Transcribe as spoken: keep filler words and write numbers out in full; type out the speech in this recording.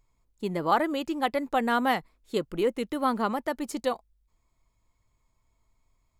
இந்த வாரம் meeting attend பண்ணாம எப்படியோ திட்டு வாங்காம தப்பிச்சிட்டோம்.